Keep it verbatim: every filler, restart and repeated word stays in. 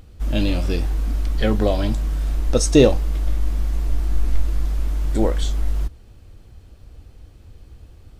any of the air blowing, but still it works.